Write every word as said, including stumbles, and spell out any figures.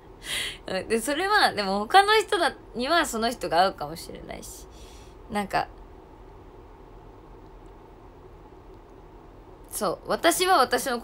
で、それは、でも他の人だにはその人が合うかもしれないし。なんか、そう、私は私の